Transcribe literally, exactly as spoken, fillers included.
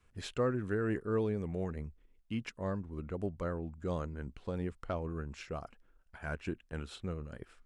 They started very early in the morning, each armed with a double-barreled gun and plenty of powder and shot, a hatchet and a snow knife.